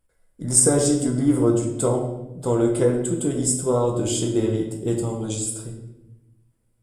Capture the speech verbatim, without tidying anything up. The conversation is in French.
Il s'agit du livre du temps dans lequel toute l'histoire de Chébérith est enregistrée.